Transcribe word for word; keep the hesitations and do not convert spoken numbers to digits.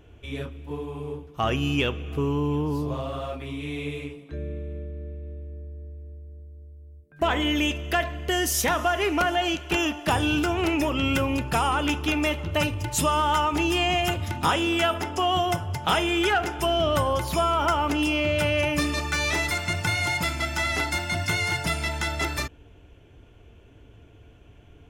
ஐயப்போ ஐயப்போ சுவாமியே. பள்ளிக்கட்டு சபரிமலைக்கு கல்லும் முள்ளும் காலிக்கு மெத்தை சுவாமியே ஐயப்போ ஐயப்போ சுவாமியே.